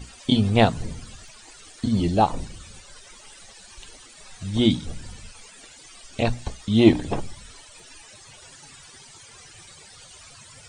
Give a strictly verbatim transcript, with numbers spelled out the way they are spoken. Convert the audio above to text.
ingen, ila, J, ett hjul,